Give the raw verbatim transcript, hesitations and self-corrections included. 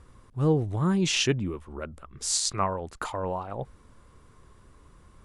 Well, why should you have read them? Snarled Carlyle.